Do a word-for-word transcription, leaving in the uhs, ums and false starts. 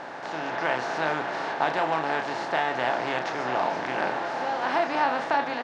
to the dress, so I don't want her to stand out here too long, you know. Well, I hope you have a fabulous